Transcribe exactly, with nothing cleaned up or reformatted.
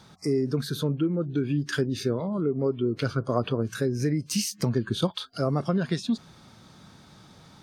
Et donc ce sont deux modes de vie très différents. Le mode classe préparatoire est très élitiste en quelque sorte. Alors ma première question,